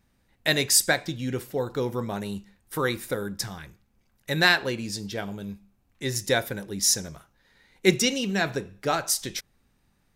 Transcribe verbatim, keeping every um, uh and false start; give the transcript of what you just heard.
and expected you to fork over money for a third time. And that, ladies and gentlemen, is definitely cinema. It didn't even have the guts to try